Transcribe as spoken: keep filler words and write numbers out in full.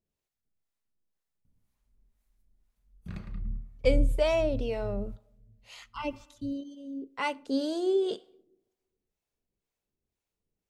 ¿En serio? Aquí, aquí